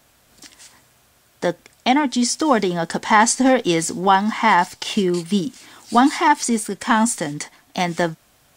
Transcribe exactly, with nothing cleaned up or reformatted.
The energy stored in a capacitor is one half Q V. One half is a constant, and the